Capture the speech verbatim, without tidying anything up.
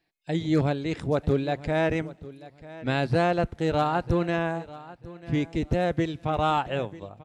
أيها الإخوة الأكارم، ما زالت قراءتنا في كتاب الفرائض،